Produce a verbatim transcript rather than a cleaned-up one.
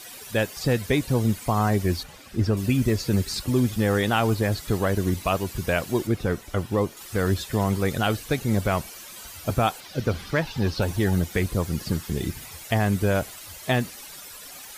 that said Beethoven five is is elitist and exclusionary, and I was asked to write a rebuttal to that, which I, I wrote very strongly. And I was thinking about about the freshness I hear in a Beethoven symphony, and uh, and